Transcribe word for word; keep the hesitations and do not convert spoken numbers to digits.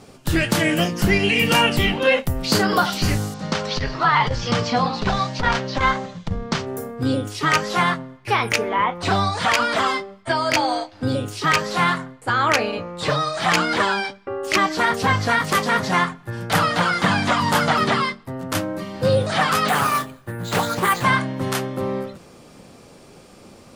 却只能嘴里拉几回。什么是是快乐星球？冲叉叉，你叉叉，站起来，冲叉叉，走喽，你叉叉 ，sorry， 冲叉叉，叉叉叉叉叉叉叉，你叉叉，冲叉叉。